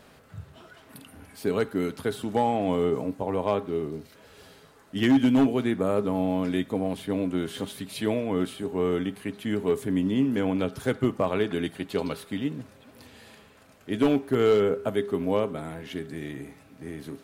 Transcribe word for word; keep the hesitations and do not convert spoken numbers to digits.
C'est vrai que très souvent, euh, on parlera de... Il y a eu de nombreux débats dans les conventions de science-fiction euh, sur euh, l'écriture féminine, mais on a très peu parlé de l'écriture masculine. Et donc, euh, avec moi, ben, j'ai des, des,